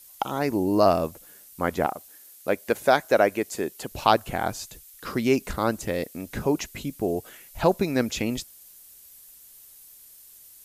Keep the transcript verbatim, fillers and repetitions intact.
I love my job. Like the fact that I get to to podcast, create content, and coach people, helping them change